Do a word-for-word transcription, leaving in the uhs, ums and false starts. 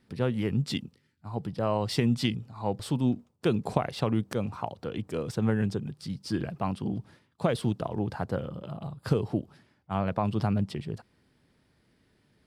比较严谨，然后比较先进，然后速度更快、效率更好的一个身份认证的机制，来帮助快速导入他的、呃、客户，然后来帮助他们解决